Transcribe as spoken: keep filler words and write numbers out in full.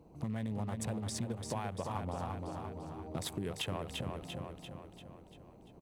From anyone I tell them, see the fire behind my eyes. That's free of charge.